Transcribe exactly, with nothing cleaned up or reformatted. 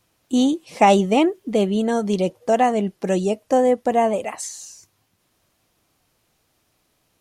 Y Hayden devino directora del proyecto de praderas.